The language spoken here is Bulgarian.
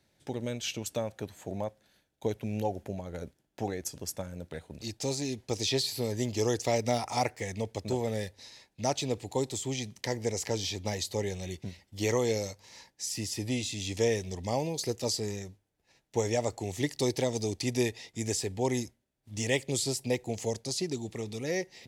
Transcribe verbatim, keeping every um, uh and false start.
Поред мен ще останат като формат, който много помага поредица да стане непреходно. И този пътешествието на един герой, това е една арка, едно пътуване, да. Начина по който служи как да разкажеш една история, нали? М. Героя си седи и си живее нормално, след това се появява конфликт, той трябва да отиде и да се бори директно с некомфорта си, да го преодолее